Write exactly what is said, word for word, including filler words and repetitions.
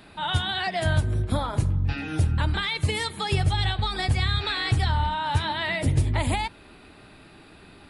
Harder, huh? I might feel for you, but I won't let down my guard. Hey.